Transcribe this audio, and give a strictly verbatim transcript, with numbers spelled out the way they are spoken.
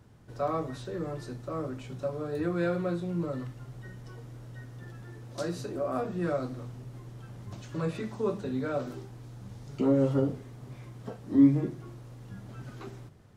Tá, gostei onde você tá, tio. Tava eu, ela e mais um mano. Aí isso aí, ó, viado. Tipo, nós ficou, tá ligado? Aham. Uhum. Uhum.